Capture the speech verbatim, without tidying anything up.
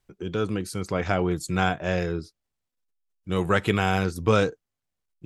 it does make sense, like how it's not as, you know, recognized, but